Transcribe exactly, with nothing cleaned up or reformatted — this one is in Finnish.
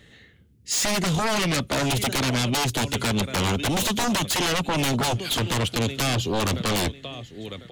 Siitä huolimatta onnistu keräämään viisituhatta kannattavaa. Musta tuntuu, että sillä joku niinku, se on perustanut taas uuden pelin.